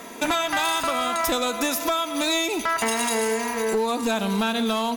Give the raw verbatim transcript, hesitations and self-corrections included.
My mama tell her this for me. Oh, I got a mighty long